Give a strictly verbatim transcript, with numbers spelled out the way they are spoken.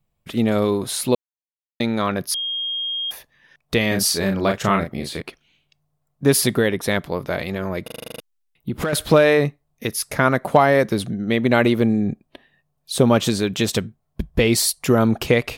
you know, slowing on its dance and electronic music. This is a great example of that, you know, like you press play, it's kind of quiet. There's maybe not even so much as a, just a bass drum kick